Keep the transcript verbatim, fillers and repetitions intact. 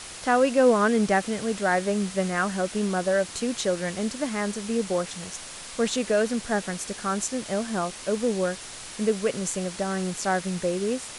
Towie go on indefinitely driving the now healthy mother of two children into the hands of the abortionist, where she goes in preference to constant ill health, overwork, and the witnessing of dying and starving babies.